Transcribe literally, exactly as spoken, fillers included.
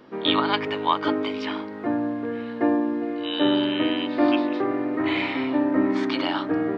言わなくても分かってんじゃん。うーん好きだよ。